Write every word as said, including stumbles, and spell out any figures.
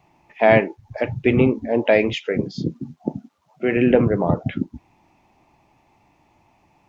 hand at pinning and tying strings, Tweedledum remarked.